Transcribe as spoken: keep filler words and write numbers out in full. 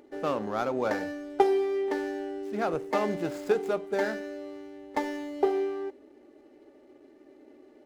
thumb right away. See how the thumb just sits up there?